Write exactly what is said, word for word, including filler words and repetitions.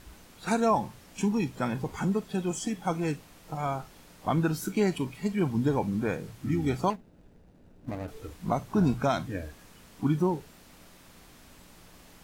사령 중국 입장에서 반도체도 수입하게 다 마음대로 쓰게 해줘, 해주면 문제가 없는데 미국에서 막았어. 막으니까 예. 우리도